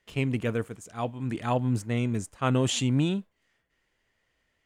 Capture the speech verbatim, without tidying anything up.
came together for this album. The album's name is Tanoshimi.